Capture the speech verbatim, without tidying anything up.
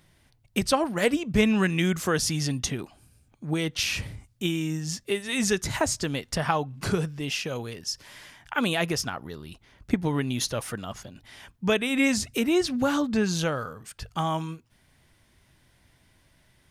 It's already been renewed for a season two, which is, is is a testament to how good this show is. I mean, I guess not really. People renew stuff for nothing, but it is it is well deserved. Um,